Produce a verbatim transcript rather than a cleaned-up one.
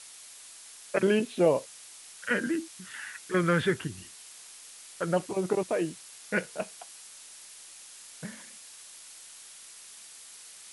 Liscio. Li non non siokini. Napnoodください。